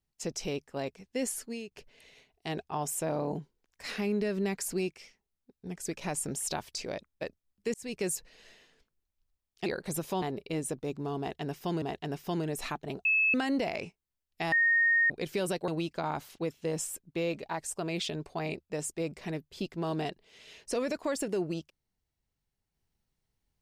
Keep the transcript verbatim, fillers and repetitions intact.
to take like this week and also kind of next week. Next week has some stuff to it, but this week is here because the full moon is a big moment, and the full moon and the full moon is happening Monday. And it feels like we're a week off with this big exclamation point, this big kind of peak moment. So over the course of the week,